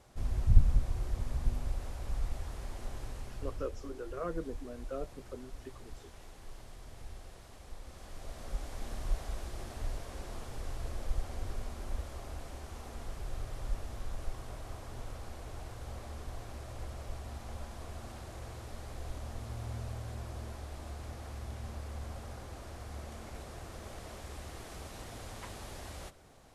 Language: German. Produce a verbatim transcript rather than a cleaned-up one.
Noch dazu in der Lage, mit meinen Daten vernünftig umzugehen.